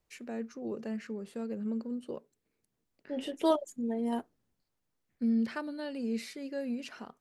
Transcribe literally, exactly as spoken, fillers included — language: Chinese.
吃白住，但是我需要给他们工作。你去做了什么呀？嗯，他们那里是一个渔场，